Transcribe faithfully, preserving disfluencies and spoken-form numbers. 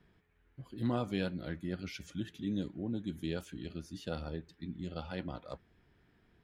Noch immer werden algerische Flüchtlinge ohne Gewähr für ihre Sicherheit in ihre Heimat abgeschoben.